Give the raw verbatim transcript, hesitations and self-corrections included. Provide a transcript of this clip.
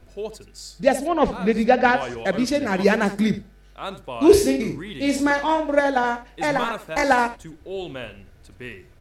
importance. There's one of Lady Gaga's Abisha Ariana clip. And by who's singing? Is my umbrella, Ella, Ella, to all men to be.